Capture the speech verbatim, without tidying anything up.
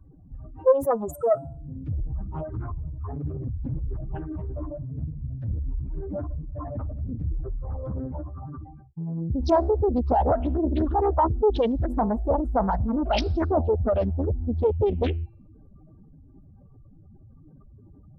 Things on his skirt. जल्दी विचार गृहर वास्तुजनित समस्यार समाधान जोगाजोग करंतु जे